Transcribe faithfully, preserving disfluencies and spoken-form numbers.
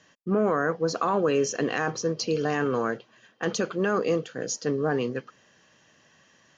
Moore was always an absentee landlord and took no interest in running the